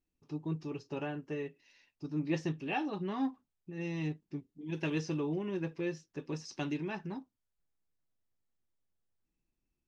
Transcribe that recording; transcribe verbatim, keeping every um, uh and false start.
tú con tu restaurante, tú tendrías empleados, ¿no? Eh, primero tal vez solo uno y después te puedes expandir más, ¿no?